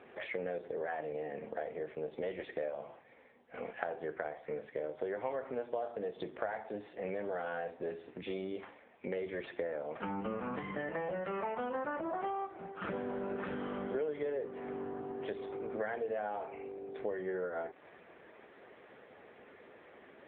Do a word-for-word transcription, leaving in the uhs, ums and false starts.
extra notes that we're adding in right here from this major scale as you're practicing the scale. So your homework from this lesson is to practice and memorize this G major scale. Really get it, just grind it out to where you're uh,